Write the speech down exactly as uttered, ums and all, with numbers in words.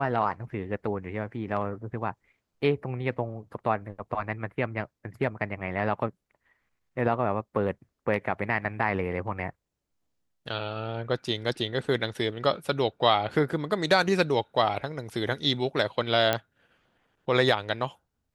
ว่าเราอ่านหนังสือการ์ตูนอยู่ใช่ไหมพี่เรารู้สึกว่าเอ๊ะตรงนี้กับตรงกับตอนกับตอนนั้นมันเชื่อมยังมันเชื่อมกันยังไงแล้วเราก็แล้วเราก็แบบว่าเปิดเปิดกลับไปหน้านั้นได้เลยเลยพวกเนี้ยอ่าก็จริงก็จริงก็คือหนังสือมันก็สะดวกกว่าคือคือมันก็มีด้านที่สะดวกกว่าทั้งหนังสือทั้งอีบุ๊กแหละคนละคนละอย่างกันเนาะ